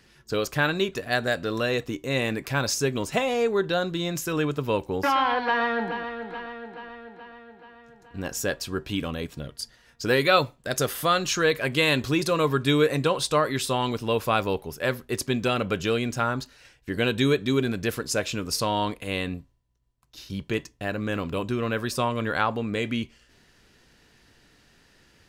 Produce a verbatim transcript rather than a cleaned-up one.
So it's kind of neat to add that delay at the end. It kind of signals, hey, we're done being silly with the vocals. And that's set to repeat on eighth notes. So there you go. That's a fun trick. Again, please don't overdo it, and don't start your song with lo-fi vocals. It's been done a bajillion times. If you're going to do it, do it in a different section of the song and keep it at a minimum. Don't do it on every song on your album. Maybe